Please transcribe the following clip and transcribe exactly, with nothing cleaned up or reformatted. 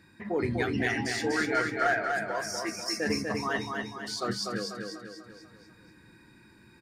Reporting young men soaring over rails while sitting behind him so still.